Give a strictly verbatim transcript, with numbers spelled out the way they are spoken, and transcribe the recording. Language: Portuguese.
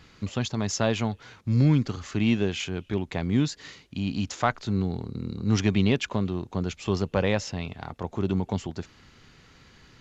emoções também sejam muito referidas pelo Camus e, e de facto, no, nos gabinetes, quando, quando as pessoas aparecem à procura de uma consulta